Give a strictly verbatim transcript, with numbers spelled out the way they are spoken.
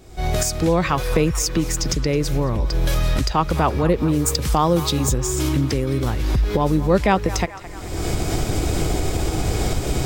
Explore how faith speaks to today's world and talk about what it means to follow Jesus in daily life while we work out the tech